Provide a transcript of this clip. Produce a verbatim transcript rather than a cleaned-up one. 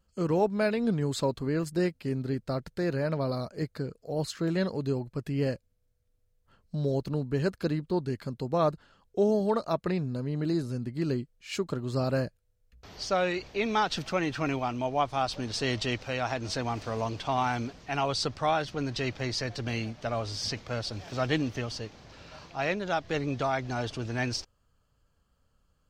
ਰੋਬ manning new south Wales ਦੇ ਕੇਂਦਰੀ ਤੱਟ 'ਤੇ ਰਹਿਣ ਵਾਲਾ ਇੱਕ ਆਸਟ੍ਰੇਲੀਅਨ ਉਦਯੋਗਪਤੀ ਹੈ। ਮੌਤ ਨੂੰ ਬੇਹੱਦ ਕਰੀਬ ਤੋਂ ਦੇਖਣ ਤੋਂ ਬਾਅਦ ਉਹ ਹੁਣ ਆਪਣੀ ਨਵੀਂ ਮਿਲੀ ਜ਼ਿੰਦਗੀ ਲਈ ਸ਼ੁਕਰਗੁਜ਼ਾਰ ਹੈ। So in March of twenty twenty-one, my wife asked me to see a G P. I hadn't seen one for a long time, and I was surprised when the G P said to me that I was a sick person because I didn't feel sick. I ended up getting diagnosed with an end.